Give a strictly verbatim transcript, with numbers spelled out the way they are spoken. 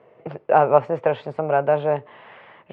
a vlastne strašne som rada, že